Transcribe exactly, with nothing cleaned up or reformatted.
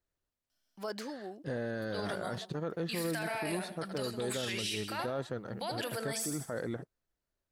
вಧуವು آه، دورنا اشتغل اي شغل يجيب فلوس يفترى حتى لو بعيد عن مجالي ده، دخوشيكا عشان أ- اكفي بودرованность. الح... الح...